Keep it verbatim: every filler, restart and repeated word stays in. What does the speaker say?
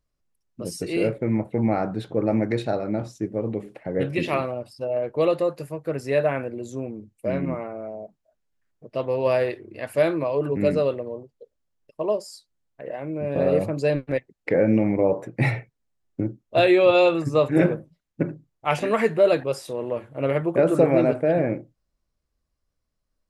بس بس ايه، شايف المفروض ما اعديش كل ما اجيش على نفسي برضه في ما حاجات تجيش كتير. على نفسك ولا تقعد تفكر زيادة عن اللزوم، فاهم؟ امم. آه، طب هو هي... يعني فاهم، اقول له كذا امم. ولا ما اقول له؟ خلاص يا عم، يفهم زي ما يفهم. كأنه مراتي. ايوه بالظبط كده. عشان راحة بالك بس، والله انا بحبكم انتوا يس، ما الاتنين انا بس. فاهم.